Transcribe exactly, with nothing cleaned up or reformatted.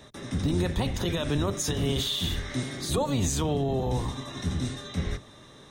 Den Gepäckträger benutze ich sowieso.